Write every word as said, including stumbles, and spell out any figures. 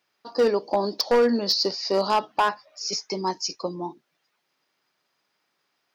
que le contrôle ne se fera pas systématiquement.